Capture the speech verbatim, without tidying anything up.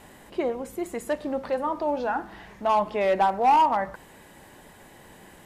Aussi, c'est ça qui nous présente aux gens. Donc, euh, d'avoir un